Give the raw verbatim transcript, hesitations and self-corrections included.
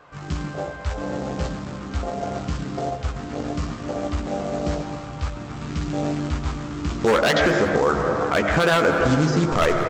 For extra support, I cut out a P V C pipe